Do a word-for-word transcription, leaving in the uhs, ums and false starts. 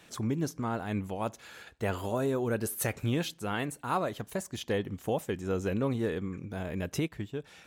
zumindest mal ein Wort der Reue oder des Zerknirschtseins. Aber ich habe festgestellt im Vorfeld dieser Sendung hier im, äh, in der Teeküche,